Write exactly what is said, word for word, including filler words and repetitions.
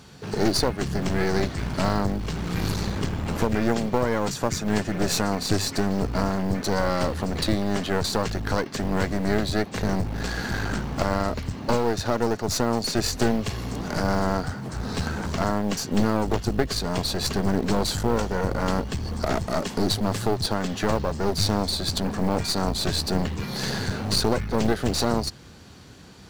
It's everything really. Um, from a young boy I was fascinated with sound system, and uh, from a teenager I started collecting reggae music, and uh, always had a little sound system, uh, and now I've got a big sound system, and it goes further. Uh, I, I, it's my full-time job. I build sound system, promote sound system, select on different sounds.